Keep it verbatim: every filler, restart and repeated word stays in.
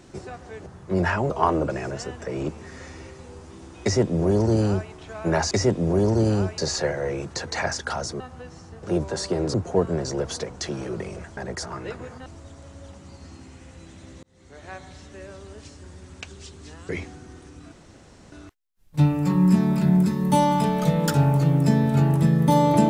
I mean, how on the bananas that they eat, is it really necessary? Is it really necessary to test cosmetics? Leave the skin as important as lipstick to you, Dean. Medics on them. Three.